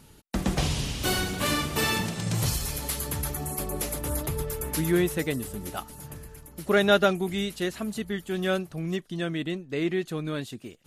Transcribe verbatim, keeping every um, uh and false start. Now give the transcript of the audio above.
브이오에이 세계뉴스입니다. 우크라이나 당국이 제삼십일 주년 독립기념일인 내일을 전후한 시기